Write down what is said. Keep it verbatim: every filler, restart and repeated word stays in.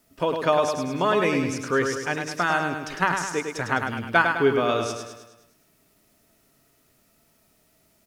podcast. My name's Chris, and it's fantastic to have you back with us.